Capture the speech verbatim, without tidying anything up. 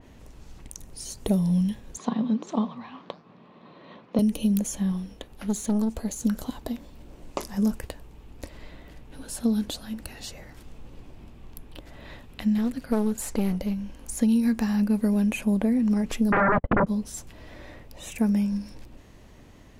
Stone silence all around. Then came the sound of a single person clapping. I looked. It was the lunch line cashier. And now the girl was standing, slinging her bag over one shoulder and marching among the tables, strumming